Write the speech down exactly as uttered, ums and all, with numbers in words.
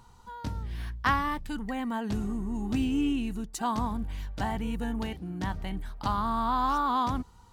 I could wear my Louis Vuitton, but even with nothing on,